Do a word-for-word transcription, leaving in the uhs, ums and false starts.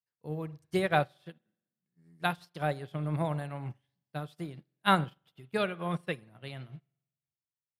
Och deras lastgrejer som de har när de lastar in. Annars tycker jag det var en fin arena.